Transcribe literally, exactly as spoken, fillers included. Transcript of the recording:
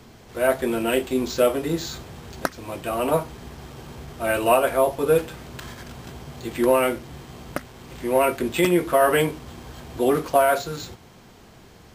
back in the nineteen seventies. It's a Madonna. I had a lot of help with it. If you want to, if you want to continue carving, go to classes.